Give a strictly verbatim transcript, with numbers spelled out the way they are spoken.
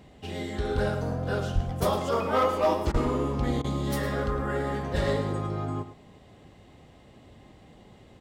She left us, thoughts of her flow through me every day.